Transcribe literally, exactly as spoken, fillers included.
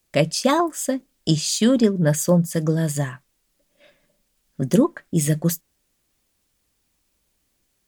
качался и щурил на солнце глаза. Вдруг из-за куста